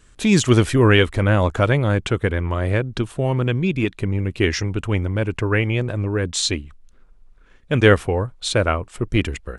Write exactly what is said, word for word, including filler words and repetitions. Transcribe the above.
Teased with a fury of canal cutting, I took it in my head to form an immediate communication between the Mediterranean and the Red Sea, and therefore set out for Petersburg.